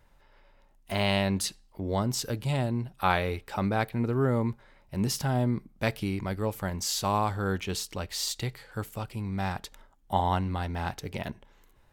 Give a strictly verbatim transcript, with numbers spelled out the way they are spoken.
And once again, I come back into the room, and this time Becky, my girlfriend, saw her just like stick her fucking mat on my mat again.